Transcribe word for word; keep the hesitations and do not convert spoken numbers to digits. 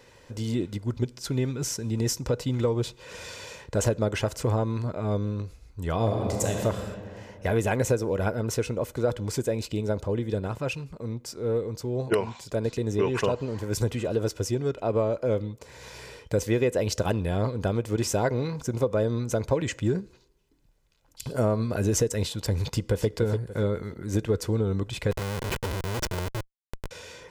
die, die gut mitzunehmen ist in die nächsten Partien, glaube ich. Das halt mal geschafft zu haben. Ähm, ja, und jetzt einfach, ja, wir sagen das ja so, oder haben das ja schon oft gesagt, du musst jetzt eigentlich gegen Sankt Pauli wieder nachwaschen und, äh, und so ja. und dann eine kleine Serie ja, starten und wir wissen natürlich alle, was passieren wird, aber ähm, das wäre jetzt eigentlich dran, ja. Und damit würde ich sagen, sind wir beim Sankt Pauli-Spiel. Ähm, also ist jetzt eigentlich sozusagen die perfekte äh, Situation oder Möglichkeit.